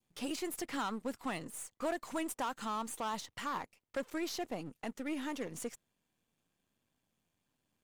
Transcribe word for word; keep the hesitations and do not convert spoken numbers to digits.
Occasions to come with Quince. Go to quince.com slash pack for free shipping and three sixty